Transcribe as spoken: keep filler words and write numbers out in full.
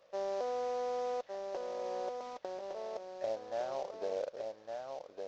And now the and now the